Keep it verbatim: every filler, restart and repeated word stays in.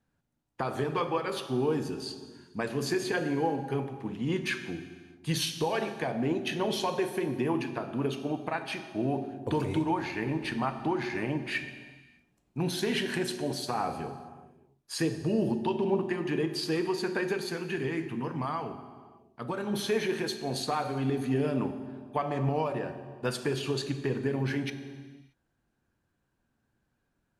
Está vendo agora as coisas, mas você se alinhou a um campo político que historicamente não só defendeu ditaduras, como praticou, okay. torturou gente, matou gente. Não seja irresponsável. Ser burro, todo mundo tem o direito de ser e você está exercendo o direito, normal. Agora não seja irresponsável e leviano com a memória das pessoas que perderam gente